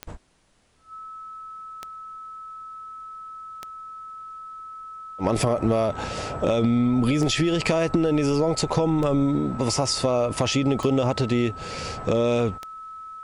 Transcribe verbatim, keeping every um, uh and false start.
Am Anfang hatten wir ähm, Riesenschwierigkeiten, in die Saison zu kommen, ähm, was das verschiedene Gründe hatte, die äh,